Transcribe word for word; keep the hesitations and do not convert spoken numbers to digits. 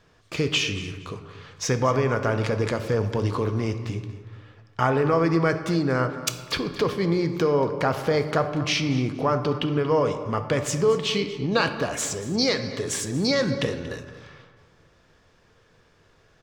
Che circo, se può avere una tanica di caffè e un po' di cornetti? Alle nove di mattina, tutto finito, caffè e cappuccini, quanto tu ne vuoi, ma pezzi dolci, natas, nientes, nienten.